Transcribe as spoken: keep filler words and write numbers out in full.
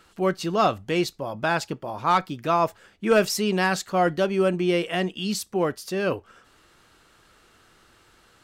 sports you love: baseball, basketball, hockey, golf, U F C, NASCAR, W N B A, and esports too.